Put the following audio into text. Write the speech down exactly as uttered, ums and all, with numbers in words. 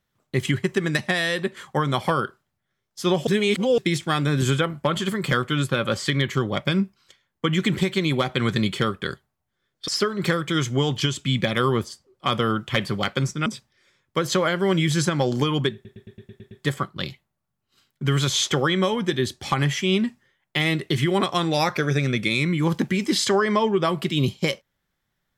if you hit them in the head or in the heart. So the whole piece around there's a bunch of different characters that have a signature weapon, but you can pick any weapon with any character. So certain characters will just be better with other types of weapons than us, but so everyone uses them a little bit differently. There's a story mode that is punishing, and if you want to unlock everything in the game, you have to beat the story mode without getting hit.